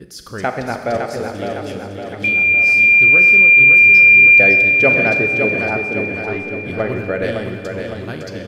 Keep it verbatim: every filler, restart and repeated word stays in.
It's great. Tapping that bell. Tapping that bell. The regular infantry. Jumping at it, jumping at it, jumping at it. You won't regret it.